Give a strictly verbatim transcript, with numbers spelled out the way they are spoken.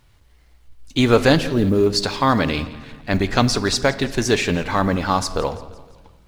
Eve eventually moves to Harmony and becomes a respected physician at Harmony Hospital.